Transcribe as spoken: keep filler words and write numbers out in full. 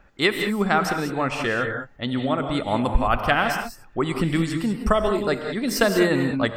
If you have something that you want to share and you want to be on the podcast, what you can do is you can probably, like, you can send in, like,